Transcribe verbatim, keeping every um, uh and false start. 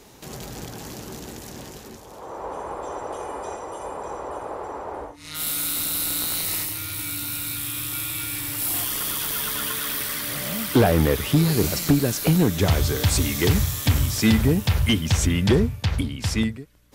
La energía de las pilas Energizer sigue, y sigue, y sigue, y sigue.